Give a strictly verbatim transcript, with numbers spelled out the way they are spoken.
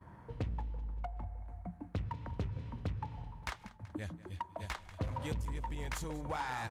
Yeah, yeah, yeah. Guilty of being too wild.